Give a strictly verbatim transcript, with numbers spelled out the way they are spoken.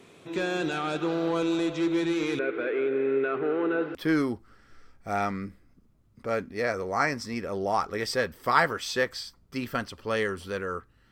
كان عدوا لجبريل فإنه نزل. Two, um, but yeah, the Lions need a lot. Like I said, five or six defensive players that are